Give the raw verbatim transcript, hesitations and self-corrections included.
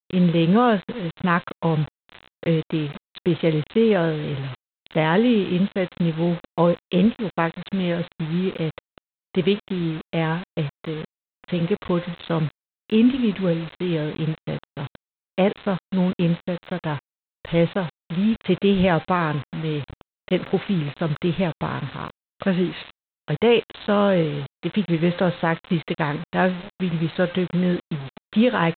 en længere snak om øh, det specialiserede eller særlige indsatsniveau, og endte jo faktisk med at sige, at det vigtige er at øh, tænke på det som individualiserede indsatser. Altså nogle indsatser, der passer lige til det her barn med den profil, som det her barn har. Præcis. Og i dag, så, øh, det fik vi vist også sagt sidste gang, der ville vi så dykke ned i direkte